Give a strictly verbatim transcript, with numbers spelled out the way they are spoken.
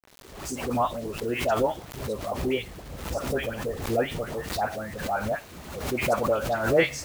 சீக்கிரமாக உங்களுக்கு ரீச் ஆகும். ஸோ அப்படியே சப்ஸ்கிரைப் பண்ணிட்டு லைக் பண்ணிட்டு ஷேர் பண்ணிட்டு பாருங்கள். Keep support our channel guys.